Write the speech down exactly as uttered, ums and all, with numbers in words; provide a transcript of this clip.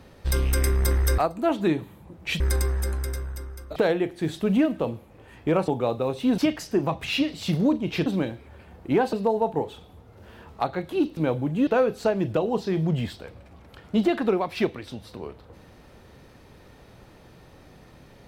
Однажды, читая лекции студентам, и располагался тексты вообще сегодня читаю, я задал вопрос. А какие буддисты ставят сами даосы и буддисты? Не те, которые вообще присутствуют.